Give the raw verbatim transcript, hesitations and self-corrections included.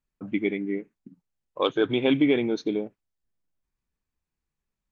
भी करेंगे और फिर अपनी हेल्प भी करेंगे उसके लिए।